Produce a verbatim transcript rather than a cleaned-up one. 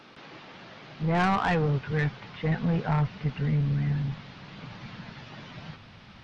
Now I will drift gently off to dreamland.